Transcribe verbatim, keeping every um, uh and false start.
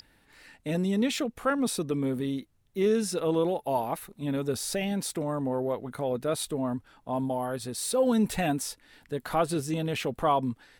And the initial premise of the movie is a little off. You know, the sandstorm, or what we call a dust storm on Mars, is so intense that it causes the initial problem.